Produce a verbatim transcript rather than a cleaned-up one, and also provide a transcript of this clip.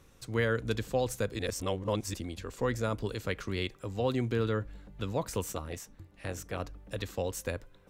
where the default step is now one centimeter. For example, if I create a volume builder, the voxel size has got a default step